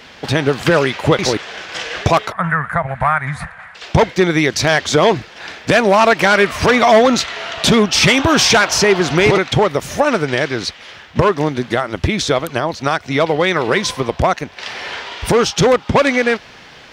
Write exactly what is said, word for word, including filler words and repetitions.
Tender very quickly. Puck under a couple of bodies. Poked into the attack zone. Then Lotta got it free. Owens to Chambers. Shot save is made. Put it toward the front of the net as Berglund had gotten a piece of it. Now it's knocked the other way in a race for the puck. And first to it, putting it in.